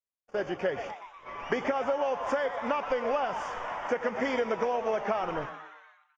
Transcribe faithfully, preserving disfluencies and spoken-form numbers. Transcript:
education, because it will take nothing less to compete in the global economy.